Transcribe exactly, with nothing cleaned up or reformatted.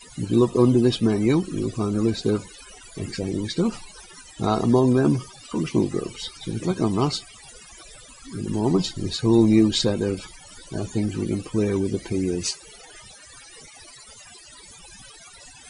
If you look under this menu, you'll find a list of exciting stuff. Uh, among them, functional groups. So if you click on that, in a moment, this whole new set of uh, things we can play with appears.